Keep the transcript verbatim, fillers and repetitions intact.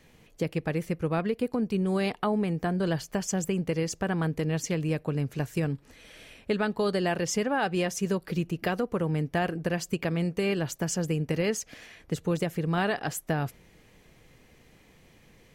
ya que parece probable que continúe aumentando las tasas de interés para mantenerse al día con la inflación. El Banco de la Reserva había sido criticado por aumentar drásticamente las tasas de interés después de afirmar hasta